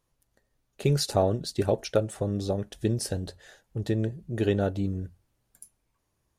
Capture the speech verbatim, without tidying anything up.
Kingstown ist die Hauptstadt von Sankt Vincent und den Grenadinen.